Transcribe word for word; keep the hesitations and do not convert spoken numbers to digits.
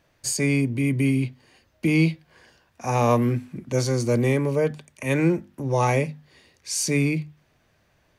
C B B P. Um, this is the name of it. N Y C